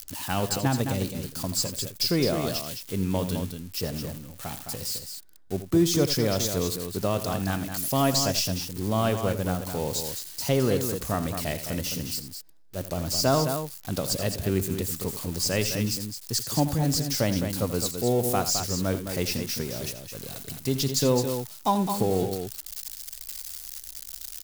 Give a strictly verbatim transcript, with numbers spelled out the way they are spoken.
how to navigate the concept of triage in modern general practice. We'll boost your triage skills with our dynamic five-session live webinar course tailored for primary care clinicians. Led by myself and Doctor Ed Pooley from Difficult Conversations, this comprehensive training covers all facets of remote patient triage, whether that be digital, on-call,